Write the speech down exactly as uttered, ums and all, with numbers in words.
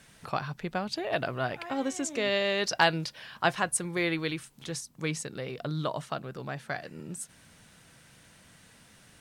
quite happy about it, and I'm like, oh, this is good. And I've had some really, really, just recently, a lot of fun with all my friends.